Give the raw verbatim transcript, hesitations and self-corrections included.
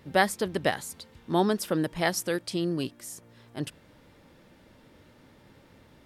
Best of the best. Moments from the past thirteen weeks. And